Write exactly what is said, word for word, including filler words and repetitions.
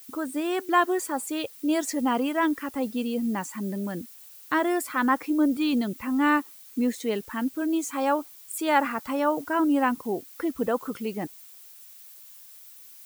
आंखौ जेब्लाबो सासे नेरसोनारि रां खाथायगिरि होन्ना सान्दोंमोन आरो सानाखैमोन दि नोंथाङा मिउचुयेल फान्डफोरनि सायाव शेयार हाथायाव गावनि रांखौ खैफोदाव खोख्लैगोन।